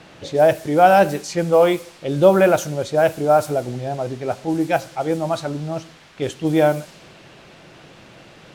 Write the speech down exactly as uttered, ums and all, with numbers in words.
Universidades privadas, siendo hoy el doble las universidades privadas en la Comunidad de Madrid que las públicas, habiendo más alumnos que estudian